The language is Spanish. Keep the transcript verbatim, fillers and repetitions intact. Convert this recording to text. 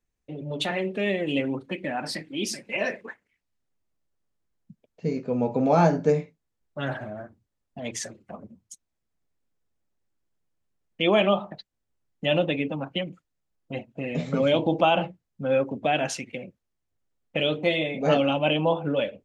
eh, mucha gente le guste quedarse aquí y se quede, pues. Sí, como, como antes. Ajá, exactamente. Y bueno, ya no te quito más tiempo. Este, me voy a ocupar, me voy a ocupar, así que creo que Bueno, hablaremos luego.